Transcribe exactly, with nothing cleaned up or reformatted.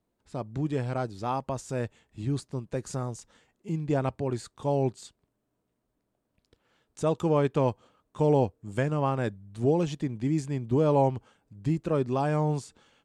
sa bude hrať v zápase Houston Texans Indianapolis Colts. Celkovo je to kolo venované dôležitým divíznym duelom Detroit Lions